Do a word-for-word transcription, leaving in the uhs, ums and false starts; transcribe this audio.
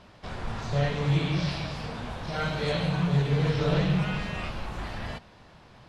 Second heat, champion individually.